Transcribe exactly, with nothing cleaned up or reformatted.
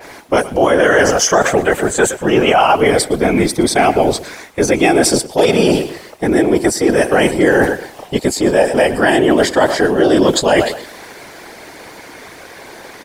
But boy, there is a structural difference just really obvious within these two samples. Is again, this is platy, and then we can see that right here, you can see that that granular structure really looks like